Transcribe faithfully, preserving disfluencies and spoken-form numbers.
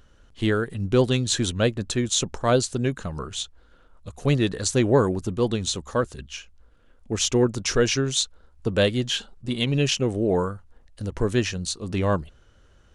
Here, in buildings whose magnitude surprised the newcomers, acquainted as they were with the buildings of Carthage, were stored the treasures, the baggage, the ammunition of war, and the provisions of the army.